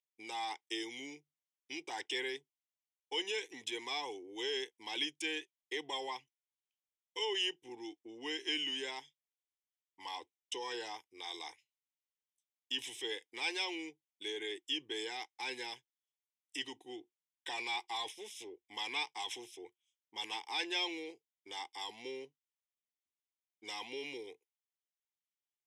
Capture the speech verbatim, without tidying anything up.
na-enwu ntakịrị, onye njem ahụ wee malite ịgbawa. O yipụrụ uwe elu ya ma tụọ ya n'ala. Ifufe na anyanwụ lere ibe ya anya. Ikuku ka na-afụfụ ma na-afụfụ, mana anyanwụ na-amụ na-amụmụ